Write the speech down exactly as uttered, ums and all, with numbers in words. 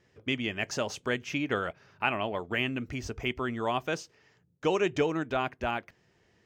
maybe an Excel spreadsheet or, I don't know, a random piece of paper in your office, go to donor doc dot com.